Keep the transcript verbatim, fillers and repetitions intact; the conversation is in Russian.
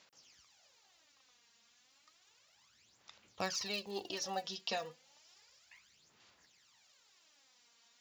Последний из могикян.